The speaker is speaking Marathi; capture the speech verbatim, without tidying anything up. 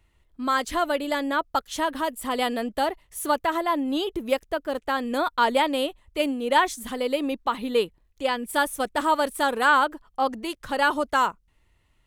माझ्या वडिलांना पक्षाघात झाल्यानंतर स्वतःला नीट व्यक्त करता न आल्याने ते निराश झालेले मी पाहिले. त्यांचा स्वतःवरचा राग अगदी खरा होता.